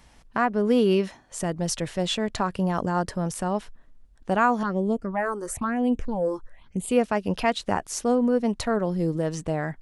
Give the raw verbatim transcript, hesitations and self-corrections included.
"I believe," said Mister Fisher, talking out loud to himself, "that I'll have a look around the Smiling Pool and see if I can catch that slow-moving turtle who lives there."